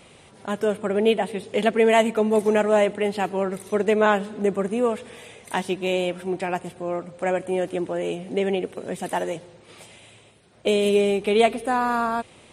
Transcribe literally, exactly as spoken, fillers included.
a todos por venir. Es la primera vez que convoco una rueda de prensa por, por temas deportivos, así que pues, muchas gracias por, por haber tenido tiempo de, de venir esta tarde. Eh, quería que esta